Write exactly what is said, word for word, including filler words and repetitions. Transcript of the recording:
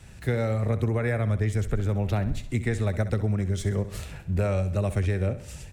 que retrobaré ara mateix després de molts anys i que és la cap de comunicació de, de la Fageda